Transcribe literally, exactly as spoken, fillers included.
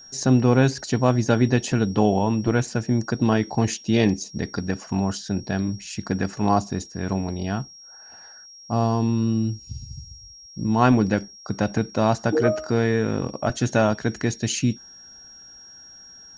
să-mi doresc ceva vis-a-vis de cele două. Îmi doresc să fim cât mai conștienți de cât de frumoși suntem și cât de frumoasă este România. Um, mai mult decât atât, asta cred că acesta cred că este și